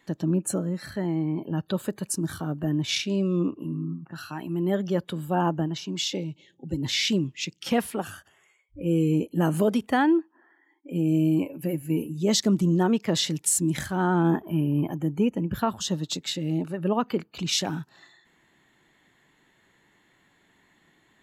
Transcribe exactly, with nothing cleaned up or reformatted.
אתה תמיד צריך לעטוף את עצמך באנשים עם, ככה, עם אנרגיה טובה, באנשים ש, או בנשים שכיף לך לעבוד איתן, ו- ויש גם דינמיקה של צמיחה הדדית. אני בכלל חושבת שכש... ולא רק קלישאה,